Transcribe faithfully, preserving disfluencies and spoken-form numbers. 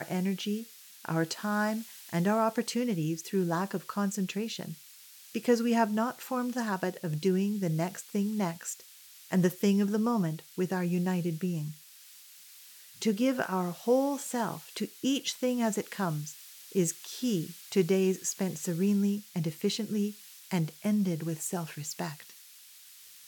energy, our time, and our opportunities through lack of concentration, because we have not formed the habit of doing the next thing next and the thing of the moment with our united being. To give our whole self to each thing as it comes is key to days spent serenely and efficiently and ended with self-respect.